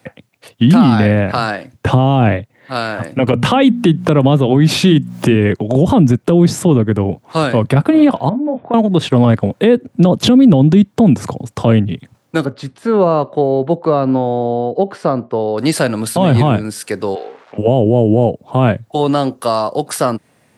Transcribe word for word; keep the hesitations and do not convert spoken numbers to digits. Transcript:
いいね。タイ。タイ。はい。なんかタイって言ったらまず美味しいってご飯絶対美味しそうだけど、はい、逆にあんま他のこと知らないかも。えなちなみになんで行ったんですかタイに。なんか実はこう僕あの奥さんとにさいの娘いるんですけど、はいはい、わおわおわおはい。こうなんか奥さん